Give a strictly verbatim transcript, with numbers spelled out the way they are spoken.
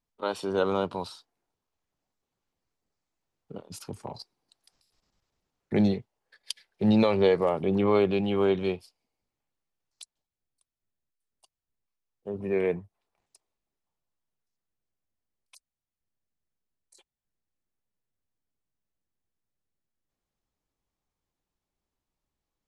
Ouais, c'est la bonne réponse. Ouais, c'est très fort. Le niveau. Le niveau, non, je l'avais pas. Le niveau est le niveau est élevé. Vas-y, Leven.